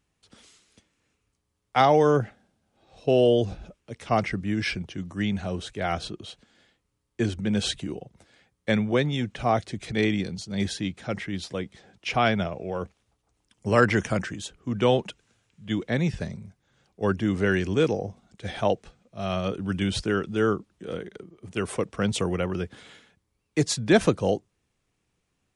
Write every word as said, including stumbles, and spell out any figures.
Our whole contribution to greenhouse gases is minuscule. And when you talk to Canadians and they see countries like China or larger countries who don't do anything or do very little to help uh, reduce their their uh, their footprints or whatever they, it's difficult